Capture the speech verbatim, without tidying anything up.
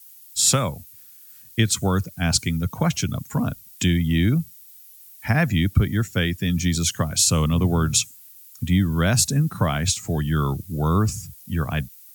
So it's worth asking the question up front. Do you, have you put your faith in Jesus Christ? So in other words, do you rest in Christ for your worth, your